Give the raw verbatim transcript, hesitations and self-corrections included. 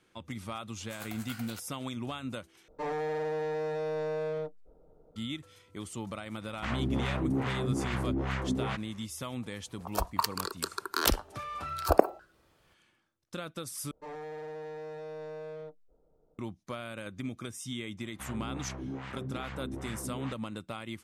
O privado gera indignação em Luanda. Eu sou Brian Madarami e Guilherme Correia da Silva está na edição deste bloco informativo. Trata-se para a Democracia e Direitos Humanos retrata a detenção da mandatária